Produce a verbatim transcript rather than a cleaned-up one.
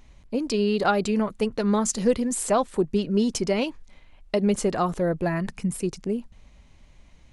"Indeed, I do not think that Master Hood himself would beat me today," admitted Arthur à Bland conceitedly.